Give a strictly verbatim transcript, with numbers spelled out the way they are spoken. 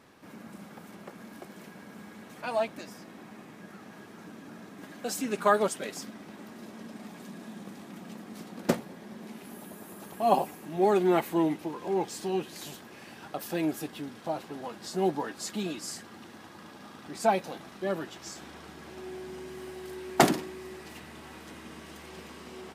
I like this. Let's see the cargo space. Oh, more than enough room for all sorts of things that you possibly want. Snowboard, skis, recycling, beverages.